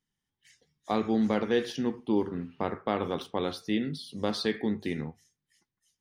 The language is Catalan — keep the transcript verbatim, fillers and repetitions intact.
El bombardeig nocturn per part dels palestins va ser continu.